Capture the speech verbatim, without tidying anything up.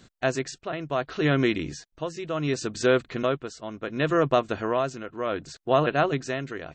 As explained by Cleomedes, Posidonius observed Canopus on but never above the horizon at Rhodes, while at Alexandria,